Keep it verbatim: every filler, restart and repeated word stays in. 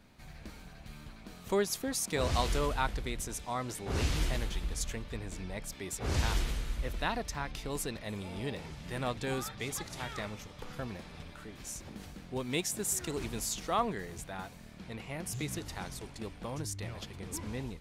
For his first skill, Aldo activates his arm's latent energy to strengthen his next basic attack. If that attack kills an enemy unit, then Aldo's basic attack damage will permanently increase. What makes this skill even stronger is that enhanced basic attacks will deal bonus damage against minions